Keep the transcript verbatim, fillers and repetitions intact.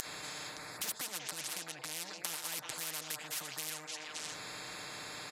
Just being a good human being, I plan on making sure they don't